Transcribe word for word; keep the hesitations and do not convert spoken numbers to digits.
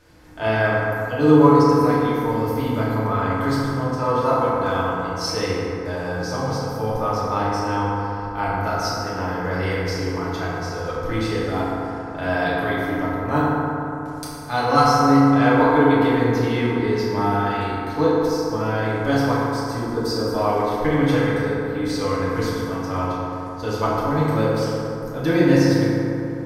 Um, another one is to thank you for all the feedback on my Christmas montage. That went down insane. Uh, it's almost at four thousand likes now, and that's something I rarely ever see on my channel, so appreciate that. Uh, great feedback on that. And lastly, uh, what I'm going to be giving to you is my clips, my best Black Ops two clips so far, which is pretty much every clip you saw in the Christmas montage. So it's about twenty clips. I'm doing this